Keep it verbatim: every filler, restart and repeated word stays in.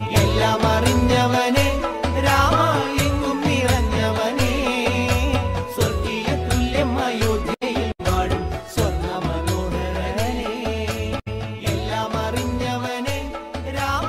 എല്ലാം അറിഞ്ഞവനെ രാമ എങ്ങും നിറഞ്ഞവനെ സ്വർഗീയ തുല്യം അയോധ്യയിൽ വാഴും സ്വർണ്ണ മനോഹരനെ എല്ലാം അറിഞ്ഞവനെ രാമ